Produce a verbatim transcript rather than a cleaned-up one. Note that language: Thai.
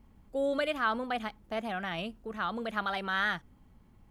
กูไม่ได้ถามมึงไปไปแถวไหนกูถามว่ามึงไปทำอะไรมา